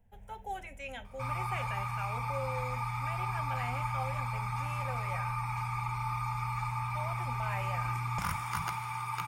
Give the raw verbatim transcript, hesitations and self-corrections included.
ก็กูจริงๆอ่ะกูไม่ได้ใส่ใจเขากูไม่ได้ทำอะไรให้เขาอย่างเต็มที่เลยอ่ะเพราะว่าถึงไปอ่ะ